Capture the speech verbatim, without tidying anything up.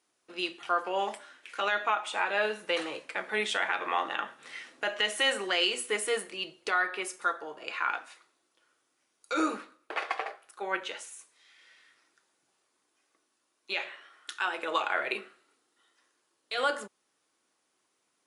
the purple ColourPop shadows they make. I'm pretty sure I have them all now. But this is Lace. This is the darkest purple they have. Ooh, it's gorgeous. Yeah, I like it a lot already. It looks